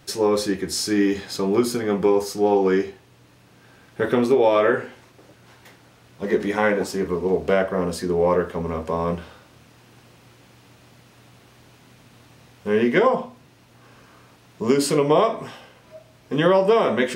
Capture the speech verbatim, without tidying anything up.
Slow so you can see. So I'm loosening them both slowly. Here comes the water. I'll get behind it so you have a little background to see the water coming up on. There you go. Loosen them up and you're all done. Make sure